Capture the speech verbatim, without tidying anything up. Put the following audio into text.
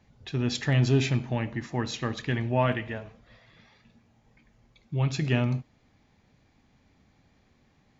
to this transition point before it starts getting wide again. Once again,